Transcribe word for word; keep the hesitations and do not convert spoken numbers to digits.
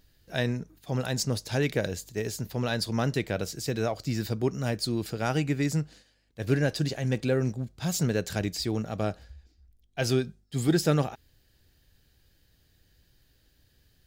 ein Formel eins Nostalgiker ist, der ist ein Formel eins Romantiker, das ist ja auch diese Verbundenheit zu Ferrari gewesen, da würde natürlich ein McLaren gut passen mit der Tradition, aber also du würdest da noch